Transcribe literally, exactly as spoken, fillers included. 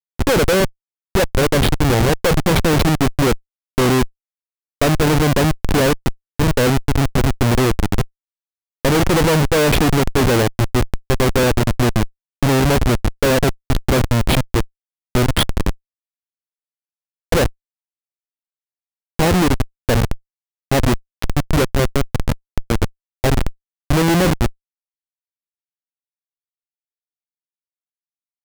Böyle yapmaya başladım yani. Hatta birkaç tanesini getiriyor. Böyle ben de neden ben ticaret yapıyorum. Ben de bizim çocukları yapıyorum. Amerika'da ben bu bayağı şeyi yapmaya da yaptım. Bu bayağı bir yapıyorum. Normal yapıyorum. Bayağı da bir şey yapıyorum. Evet. Her yeri yapıyorum. Her yeri yapıyorum. Her yeri yapıyorum.